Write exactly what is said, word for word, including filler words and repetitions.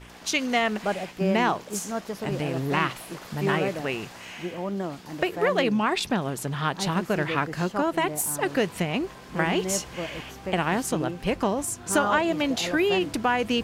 watching them again, melt really and they laugh maniacally. The owner and the but really, marshmallows and hot chocolate or hot cocoa, that's a good thing, right? And I also love pickles. So I am intrigued by the